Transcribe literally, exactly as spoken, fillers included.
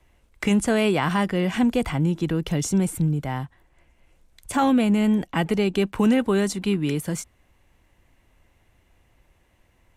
근처의 야학을 함께 다니기로 결심했습니다. 처음에는 아들에게 본을 보여주기 위해서